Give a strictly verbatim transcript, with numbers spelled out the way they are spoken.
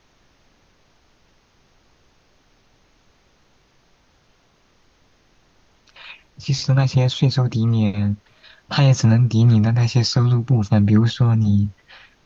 其实那些税收抵免，它也只能抵你的那些收入部分，比如说你